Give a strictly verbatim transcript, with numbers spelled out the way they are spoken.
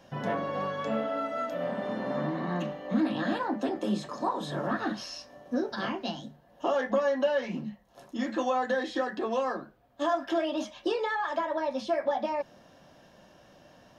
Uh, honey, I don't think these clothes are us. Who are they? Hey, Blandine, you can wear this shirt to work. Oh, Cletus, you know I gotta wear the shirt what they're...